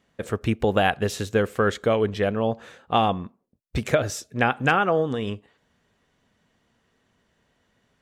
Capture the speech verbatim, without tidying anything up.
for people that this is their first go in general, um, because not not only